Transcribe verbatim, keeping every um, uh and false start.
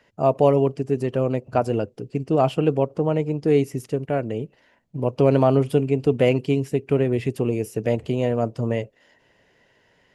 আহ, পরবর্তীতে যেটা অনেক কাজে লাগতো। কিন্তু আসলে বর্তমানে কিন্তু এই সিস্টেমটা আর নেই। বর্তমানে মানুষজন কিন্তু ব্যাংকিং সেক্টরে বেশি চলে গেছে, ব্যাংকিং এর মাধ্যমে